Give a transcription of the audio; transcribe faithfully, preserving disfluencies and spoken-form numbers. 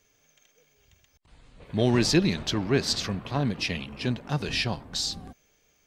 More resilient to risks from climate change and other shocks.